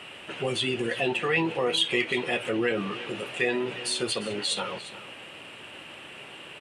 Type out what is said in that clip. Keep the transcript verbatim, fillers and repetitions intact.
was either entering or escaping at the rim with a thin, sizzling sound.